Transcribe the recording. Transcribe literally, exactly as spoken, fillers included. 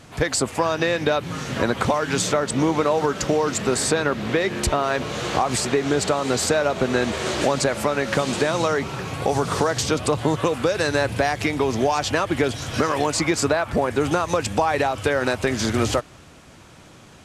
Picks the front end up, and the car just starts moving over towards the center big time. Obviously, they missed on the setup, and then once that front end comes down, Larry overcorrects just a little bit, and that back end goes washing out because, remember, once he gets to that point, there's not much bite out there, and that thing's just going to start.